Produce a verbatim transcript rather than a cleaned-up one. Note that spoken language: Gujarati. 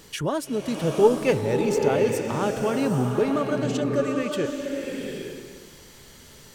વિશ્વાસ નથી થતો કે હેરી સ્ટાઈલ્સ આ અઠવાડિયે મુંબઈમાં પ્રદર્શન કરી રહી છે.